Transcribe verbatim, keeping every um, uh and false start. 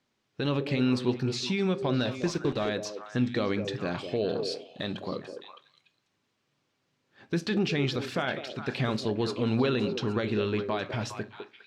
Then other kings will consume upon their physical diets and going to their whores." End quote. This didn't change the fact that the council was unwilling to regularly bypass the